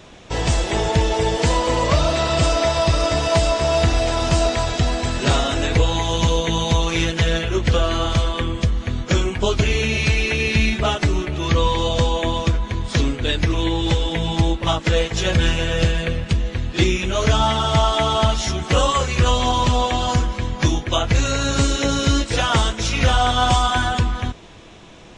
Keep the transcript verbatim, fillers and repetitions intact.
Din orașul florilor, după atâția ani și ani,